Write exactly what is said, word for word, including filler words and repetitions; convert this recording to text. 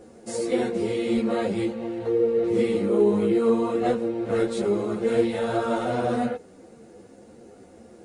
धीमहि धियो यो न प्रचोदयात्।